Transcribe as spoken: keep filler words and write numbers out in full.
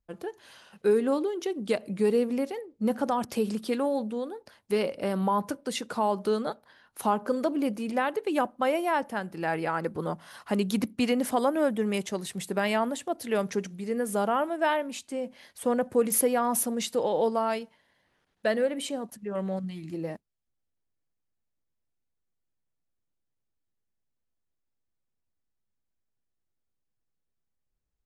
Öyle olunca ge- görevlerin ne kadar tehlikeli olduğunun ve e, mantık dışı kaldığının farkında bile değillerdi ve yapmaya yeltendiler yani bunu. Hani gidip birini falan öldürmeye çalışmıştı. Ben yanlış mı hatırlıyorum? Çocuk birine zarar mı vermişti? Sonra polise yansımıştı o olay. Ben öyle bir şey hatırlıyorum onunla ilgili.